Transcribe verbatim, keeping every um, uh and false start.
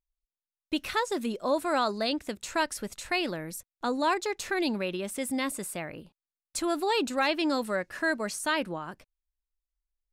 Because of the overall length of trucks with trailers, a larger turning radius is necessary. To avoid driving over a curb or sidewalk,